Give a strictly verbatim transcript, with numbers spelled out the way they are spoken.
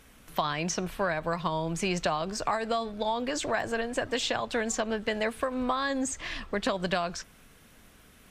Find some forever homes. These dogs are the longest residents at the shelter, and some have been there for months. We're told the dogs